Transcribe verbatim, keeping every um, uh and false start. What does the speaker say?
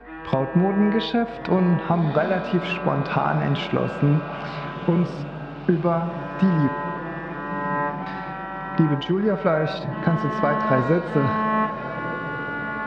Brautmodengeschäft und haben relativ spontan entschlossen, uns über die Liebe. Liebe Julia, vielleicht kannst du zwei, drei Sätze